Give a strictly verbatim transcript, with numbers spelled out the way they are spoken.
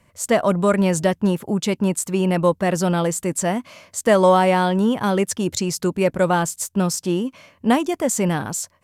Jste odborně zdatní v účetnictví nebo personalistice? Jste loajální a lidský přístup je pro vás ctností? Najděte si nás.